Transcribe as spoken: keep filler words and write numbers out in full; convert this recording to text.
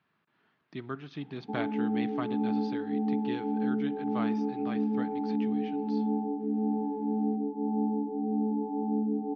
The emergency dispatcher may find it necessary to give urgent advice in life-threatening situations.